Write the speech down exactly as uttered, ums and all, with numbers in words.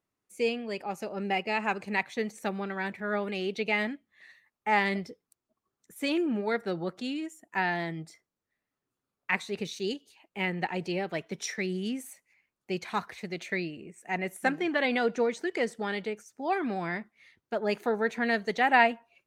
seeing like also Omega have a connection to someone around her own age again, and seeing more of the Wookiees and actually Kashyyyk and the idea of like the trees, they talk to the trees, and it's something mm-hmm. that I know George Lucas wanted to explore more, but like for Return of the Jedi,